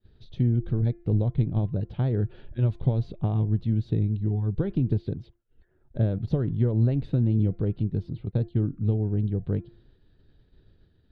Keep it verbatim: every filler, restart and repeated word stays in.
to correct the locking of that tire, and of course uh, reducing your braking distance. Uh, sorry, you're lengthening your braking distance. With that, you're lowering your brake.